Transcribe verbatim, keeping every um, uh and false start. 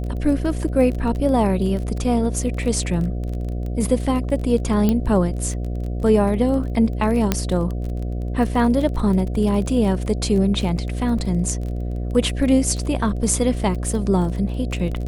A proof of the great popularity of the tale of Sir Tristram is the fact that the Italian poets, Boiardo and Ariosto, have founded upon it the idea of the two enchanted fountains, which produced the opposite effects of love and hatred.